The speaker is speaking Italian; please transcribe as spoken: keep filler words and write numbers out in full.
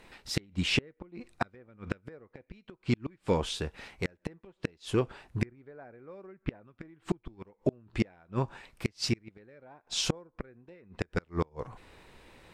se i discepoli avevano davvero capito chi lui fosse e al tempo stesso di rivelare loro il piano per il futuro, un piano che si rivelerà sorprendente per loro.